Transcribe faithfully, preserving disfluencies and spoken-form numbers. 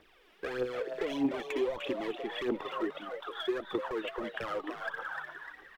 ainda que obviamente sempre foi dito, sempre foi explicado